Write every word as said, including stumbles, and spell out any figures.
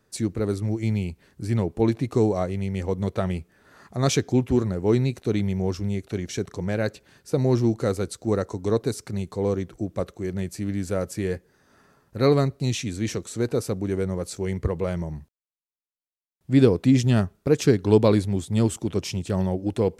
si ju prevezmú iní, s inou politikou a inými hodnotami. A naše kultúrne vojny, ktorými môžu niektorí všetko merať, sa môžu ukázať skôr ako groteskný kolorit úpadku jednej civilizácie. Relevantnejší zvyšok sveta sa bude venovať svojim problémom. Video týždňa: prečo je globalizmus neuskutočniteľnou utópiou?